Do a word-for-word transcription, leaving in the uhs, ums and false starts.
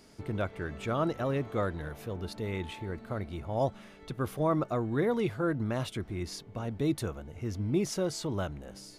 Conductor John Elliott Gardner filled the stage here at Carnegie Hall to perform a rarely heard masterpiece by Beethoven, his Missa Solemnis.